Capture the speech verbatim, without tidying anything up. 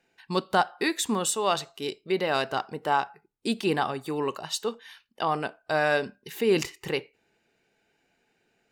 Mutta yksi mun suosikkivideoita, mitä ikinä on julkaistu, on ö, Field Trip.